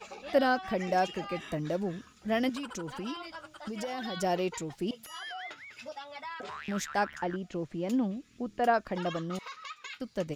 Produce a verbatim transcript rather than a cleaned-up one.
Uttarakhand cricket ತಂಡವು Ranji trophy, Vijay Hazare trophy, Mushtaq Ali ಟ್ರೋಫಿಯನ್ನು ಉತ್ತರಾಖಂಡವನ್ನು ಸುತ್ತದೆ.